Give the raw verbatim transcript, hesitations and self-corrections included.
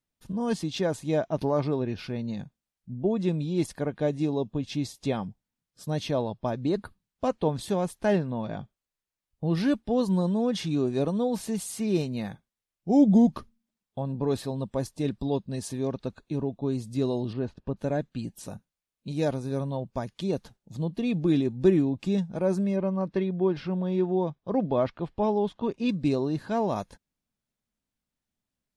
Но сейчас я отложил решение. Будем есть крокодила по частям. Сначала побег, потом все остальное. Уже поздно ночью вернулся Сеня. «Угук!» Он бросил на постель плотный сверток и рукой сделал жест поторопиться. Я развернул пакет. Внутри были брюки размера на три больше моего, рубашка в полоску и белый халат.